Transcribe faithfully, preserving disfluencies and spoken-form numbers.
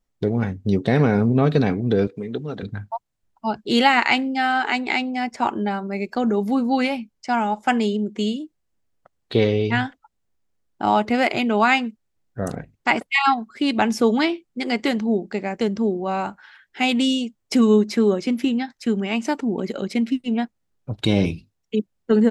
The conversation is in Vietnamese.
Đúng rồi, nhiều cái mà muốn nói cái nào cũng được, miễn đúng là được nè. Ờ, ý là anh ờ, anh anh ờ, chọn ờ, mấy cái câu đố vui vui ấy cho nó funny một tí Ok. nhá. Rồi thế vậy em đố anh, Rồi. tại sao khi bắn súng ấy những cái tuyển thủ, kể cả tuyển thủ ờ, hay đi trừ trừ ở trên phim nhá, trừ mấy anh sát thủ ở ở trên phim nhá, Ok. thì thường